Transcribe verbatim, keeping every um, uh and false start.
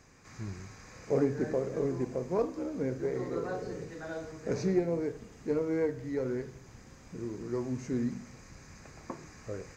Mm. Ahorita, ahorita para contra me pega. Así ya no, ya no veo aquí a ver lo, lo uso ahí.